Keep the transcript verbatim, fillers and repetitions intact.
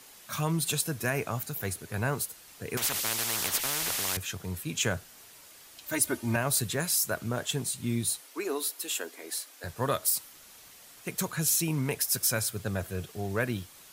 comes just a day after Facebook announced that it was abandoning its own live shopping feature. Facebook now suggests that merchants use Reels to showcase their products. TikTok has seen mixed success with the method already.